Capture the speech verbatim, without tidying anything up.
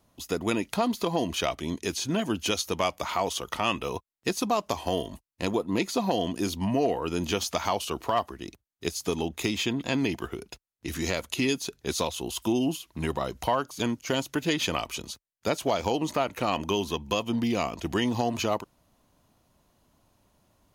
that when it comes to home shopping, it's never just about the house or condo. It's about the home. And what makes a home is more than just the house or property. It's the location and neighborhood. If you have kids, it's also schools, nearby parks, and transportation options. That's why Homes dot com goes above and beyond to bring home shoppers